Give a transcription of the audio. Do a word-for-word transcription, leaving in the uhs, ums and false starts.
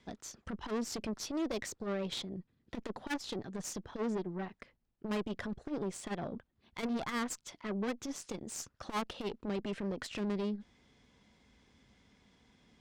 pilots proposed to continue the exploration that the question of the supposed wreck might be completely settled, and he asked at what distance Claw Cape might be from the extremity